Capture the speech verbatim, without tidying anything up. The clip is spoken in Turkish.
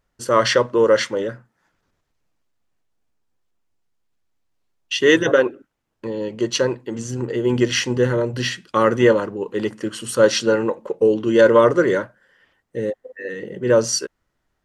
Mesela ahşapla uğraşmayı. Şeye de ben e, geçen bizim evin girişinde hemen dış ardiye var, bu elektrik su sayaçlarının olduğu yer vardır ya. E, e, biraz